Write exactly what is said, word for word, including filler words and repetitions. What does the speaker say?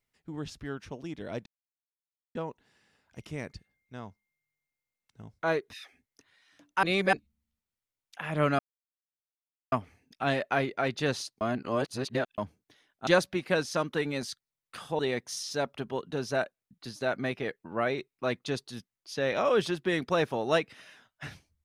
who were spiritual leader. I don't, I can't. No, no. I, I mean, I don't know. No, I, I, I just, just because something is wholly acceptable, does that, does that make it right? Like, just to say, oh, it's just being playful. Like,